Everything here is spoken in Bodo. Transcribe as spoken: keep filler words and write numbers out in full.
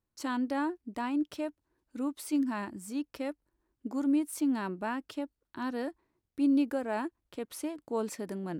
चान्दआ दाइन खेब, रूप सिंहआ जि खेब, गुरमीत सिंहआ बा खेब आरो पिन्नीगरआ खेबसे ग'ल सोदोंमोन।